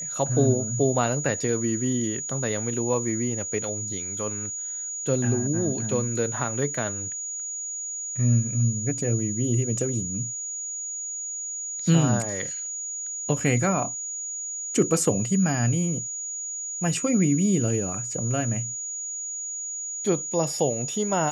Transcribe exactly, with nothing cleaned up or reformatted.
เขาเปูปูออมาตั้งแต่เจอวีวีตั้งแต่ยังไม่รู้ว่าวีวีเนี่ยเป็นองค์หญิงจนจนอ่ารู้อ่าอ่าจนเดินทางด้วยกันอืมอืมก็เจอวีวีที่เป็นเจ้าหญิงอืใช่มโอเคก็จุดประสงค์ที่มานี่มาช่วยวีวีเลยเหรอจำได้ไหมจุดประสงค์ที่มา